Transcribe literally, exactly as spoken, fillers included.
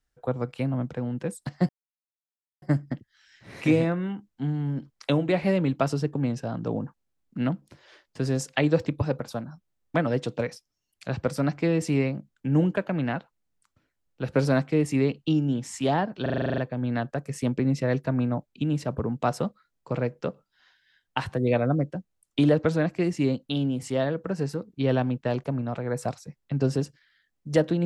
recuerdo quién, no me preguntes, que mm, en un viaje de mil pasos se comienza dando uno, ¿no? Entonces hay dos tipos de personas, bueno, de hecho tres. Las personas que deciden nunca caminar, las personas que deciden iniciar la, la caminata, que siempre iniciar el camino inicia por un paso, correcto, hasta llegar a la meta, y las personas que deciden iniciar el proceso y a la mitad del camino regresarse. Entonces, ya tú